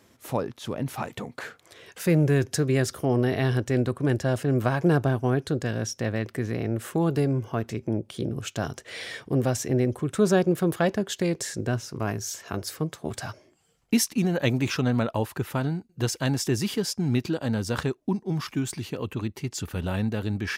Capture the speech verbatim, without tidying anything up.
voll zur Entfaltung. Findet Tobias Krone. Er hat den Dokumentarfilm Wagner, Bayreuth und der Rest der Welt gesehen vor dem heutigen Kinostart. Und was in den Kulturseiten vom Freitag steht, das weiß Hans von Trotha. Ist Ihnen eigentlich schon einmal aufgefallen, dass eines der sichersten Mittel, einer Sache unumstößliche Autorität zu verleihen, darin besteht,